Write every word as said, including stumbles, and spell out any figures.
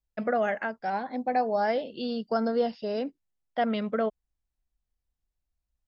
probar acá en Paraguay y cuando viajé también probé.